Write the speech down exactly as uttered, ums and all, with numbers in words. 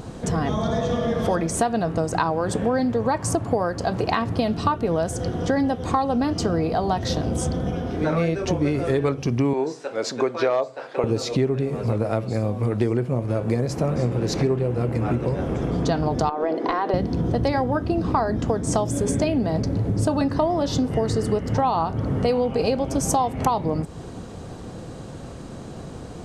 Time. forty-seven of those hours were in direct support of the Afghan populace during the parliamentary elections. We need to be able to do a good job for the security, for the Afghan, for development of the Afghanistan, and for the security of the Afghan people. General Darin added that they are working hard towards self-sustainment, so when coalition forces withdraw, they will be able to solve problems.